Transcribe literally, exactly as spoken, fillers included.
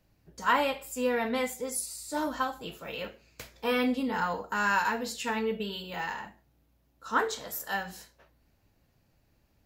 Diet Sierra Mist is so healthy for you. And, you know, uh, I was trying to be uh, conscious of